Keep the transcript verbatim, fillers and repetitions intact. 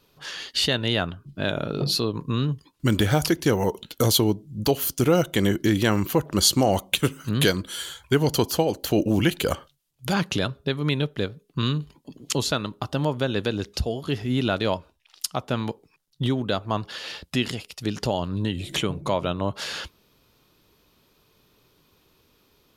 känner igen. Eh, så, mm. Men det här tyckte jag var, alltså doftröken jämfört med smakröken, mm. det var totalt två olika. Verkligen, det var min upplevelse. Mm. Och sen att den var väldigt, väldigt torr gillade jag. Att den gjorde att man direkt vill ta en ny klunk av den. Och